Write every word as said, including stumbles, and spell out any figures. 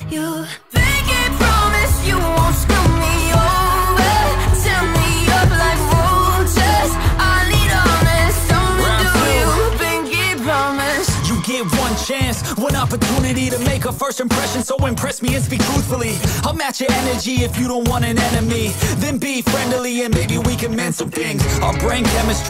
You pinky promise you won't screw me over. Tell me up like roaches. I need honest, don't do you. Pinky promise. You get one chance, one opportunity to make a first impression, so impress me and speak truthfully. I'll match your energy if you don't want an enemy. Then be friendly and maybe we can mend some things. Our brain chemistry